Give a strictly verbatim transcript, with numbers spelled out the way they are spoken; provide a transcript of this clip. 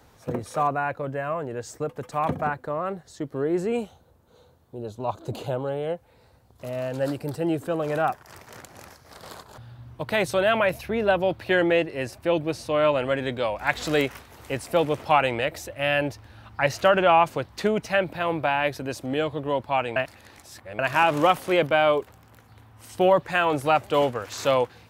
So you saw that go down, you just slip the top back on, super easy. You just lock the camera here, and then you continue filling it up. Okay, so now my three-level pyramid is filled with soil and ready to go. Actually, it's filled with potting mix, and I started off with two ten pound bags of this Miracle-Gro potting mix, and I have roughly about four pounds left over. So